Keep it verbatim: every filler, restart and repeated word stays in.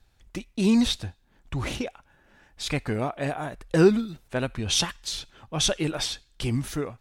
Det eneste, du her skal gøre, er at adlyde, hvad der bliver sagt, og så ellers gennemføre